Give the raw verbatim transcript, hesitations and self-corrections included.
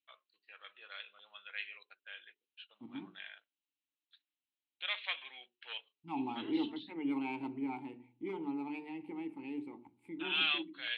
tanto ti arrabbierai, ma io manderei via Locatelli, perché secondo uh-huh. me non è... Però fa gruppo. No, ma io perché mi dovrei arrabbiare? Io non l'avrei neanche mai preso. Figurati, ah, ok.